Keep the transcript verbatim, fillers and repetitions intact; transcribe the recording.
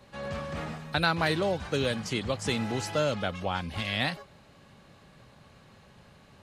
อนามัยโลกเตือนฉีดวัคซีนบูสเตอร์แบบหว่านแห